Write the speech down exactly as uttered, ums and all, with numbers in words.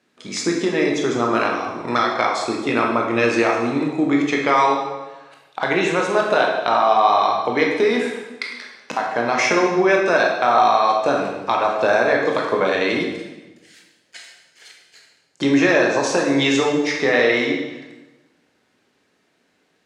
kyslitiny, což znamená nějaká slitina magnézia hliníku bych čekal. A když vezmete a, objektiv, tak našroubujete a, ten adaptér jako takovej. Tím, že je zase nizoučkej,